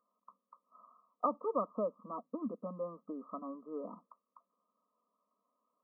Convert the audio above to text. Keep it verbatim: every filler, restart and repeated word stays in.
October first na Independence Day for Nigeria.